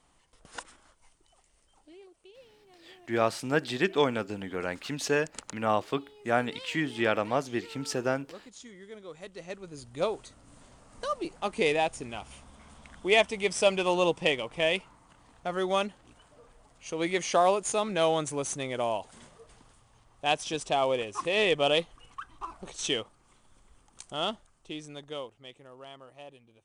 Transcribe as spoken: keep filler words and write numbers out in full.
Rüyasında cirit oynadığını gören kimse münafık yani iki yüzlü yaramaz bir kimseden Okay, that's enough. We have to give some to the little pig, okay? Everyone? Shall we give Charlotte some? No one's listening at all. That's just how it is. Hey, buddy. Look at you. Huh? Teasing the goat, making her ram her head into the